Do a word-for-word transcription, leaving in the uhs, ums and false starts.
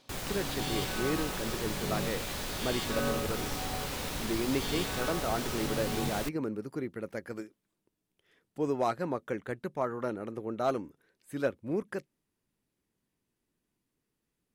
லட்சத்தை நேரில் கண்டுகளித்ததாக மதிப்பிடப்படுகிறது. இந்த எண்ணிக்கை கடந்த ஆண்டுகளை விட மிக அதிகம் என்பது குறிப்பிடத்தக்கது. பொதுவாக மக்கள் கட்டுப்பாடுடன் நடந்து கொண்டாலும் சிலர் மூர்க்க